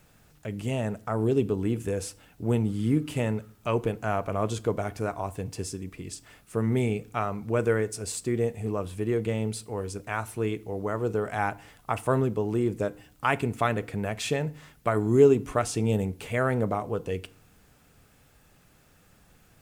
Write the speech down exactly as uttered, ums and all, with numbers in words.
again, I really believe this, when you can open up, and I'll just go back to that authenticity piece. For me, um, whether it's a student who loves video games or is an athlete or wherever they're at, I firmly believe that I can find a connection by really pressing in and caring about what they